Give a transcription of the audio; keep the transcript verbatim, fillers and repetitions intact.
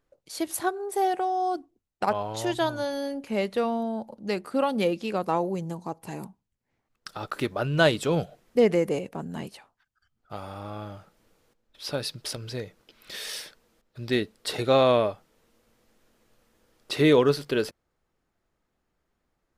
십삼 세로 아, 낮추자는 개정, 네, 그런 얘기가 나오고 있는 것 같아요. 아, 그게 만 나이죠? 네네네, 만 나이죠. 아, 십삼 세. 근데 제가 제 어렸을 때를